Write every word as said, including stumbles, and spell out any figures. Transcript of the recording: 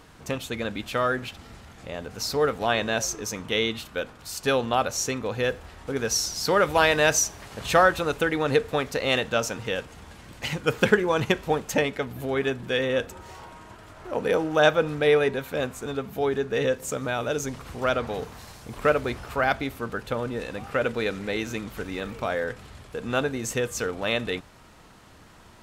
potentially going to be charged. And the Sword of Lioness is engaged, but still not a single hit. Look at this. Sword of Lioness, a charge on the thirty-one hit point to, and it doesn't hit. The thirty-one hit point tank avoided the hit. Only eleven melee defense, and it avoided the hit somehow. That is incredible. Incredibly crappy for Bretonnia, and incredibly amazing for the Empire that none of these hits are landing.